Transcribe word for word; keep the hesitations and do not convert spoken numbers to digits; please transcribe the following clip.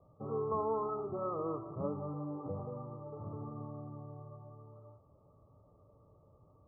Lord of heaven.